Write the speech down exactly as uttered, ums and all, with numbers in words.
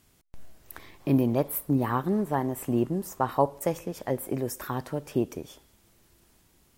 In den letzten Jahren seines Lebens war hauptsächlich als Illustrator tätig.